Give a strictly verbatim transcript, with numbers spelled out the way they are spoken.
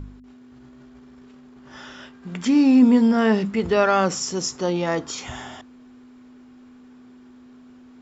Где именно, пидорас, состоять?